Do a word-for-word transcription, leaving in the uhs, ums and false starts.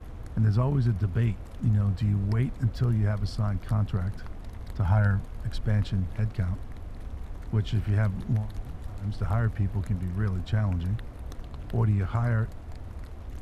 And there's always a debate, you know, do you wait until you have a signed contract to hire expansion headcount, which if you have long times to hire people can be really challenging, or do you hire